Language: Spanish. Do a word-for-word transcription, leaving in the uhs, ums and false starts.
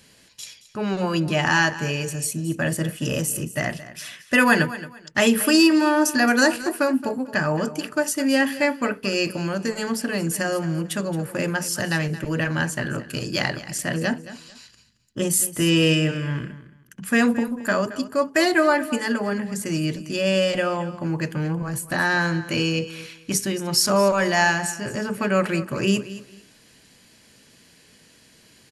como en yates, así, para hacer fiesta y tal. Pero bueno, ahí fuimos. La verdad es que fue un poco caótico ese viaje porque como no teníamos organizado mucho, como fue más a la aventura, más a lo que ya, lo que salga, este, mm, fue un poco caótico, pero al final lo bueno es que se divirtieron, como que tomamos bastante y estuvimos solas. Eso fue lo rico. Y